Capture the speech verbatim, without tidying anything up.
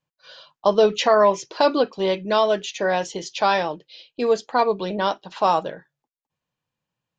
Although Charles publicly acknowledged her as his child, he was probably not the father.